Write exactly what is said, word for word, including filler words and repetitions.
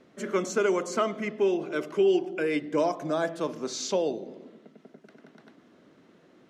To consider what some people have called a dark night of the soul.